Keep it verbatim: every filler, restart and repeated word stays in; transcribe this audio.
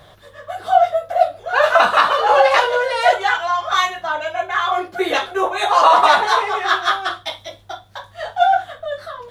มันคอยเต็มรู้แล้วรู้แล้วอยากร้องไห้แต่ตอนนั้นหน้ามันเปียกดูไม่ออก